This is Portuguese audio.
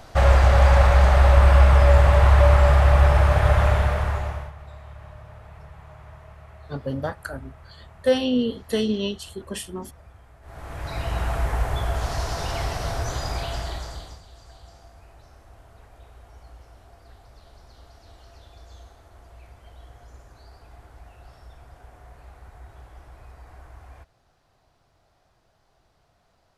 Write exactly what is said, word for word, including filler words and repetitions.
É bem bacana. Tem, tem gente que costuma.